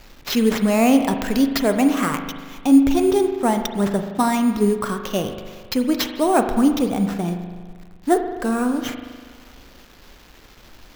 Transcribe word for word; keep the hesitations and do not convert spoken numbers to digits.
She was wearing a pretty turban hat, and pinned in front was a fine blue cockade, to which Flora pointed and said, "Look, girls."